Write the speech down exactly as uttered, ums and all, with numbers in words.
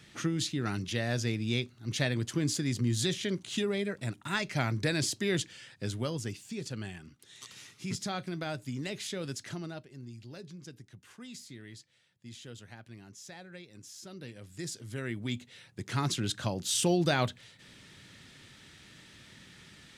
Cruise here on Jazz eighty-eight. I'm chatting with Twin Cities musician, curator, and icon Dennis Spears, as well as a theater man. He's talking about the next show that's coming up in the Legends at the Capri series. These shows are happening on Saturday and Sunday of this very week. The concert is called Sold Out.